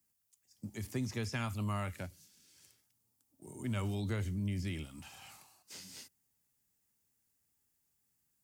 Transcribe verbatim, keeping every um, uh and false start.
if things go south in America, you know, we'll go to New Zealand.